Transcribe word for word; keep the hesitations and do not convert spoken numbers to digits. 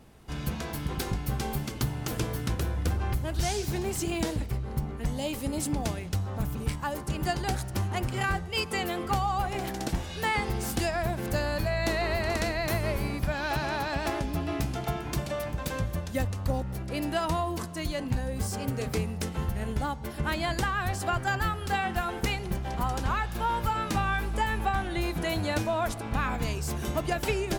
Het leven is heerlijk, het leven is mooi, maar vlieg uit in de lucht en kruip niet in een kooi. Mens durft te leven. Je kop in de hoogte, je neus in de wind. Een lap aan je laars, wat een ander dan vindt. Hou een hart vol van warmte en van liefde in je borst. Maar wees op je vier